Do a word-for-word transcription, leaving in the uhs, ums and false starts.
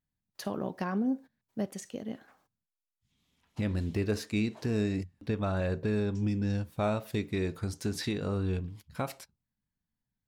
tolv år gammel. Hvad der sker der? Jamen det der skete, det var, at min far fik konstateret kræft.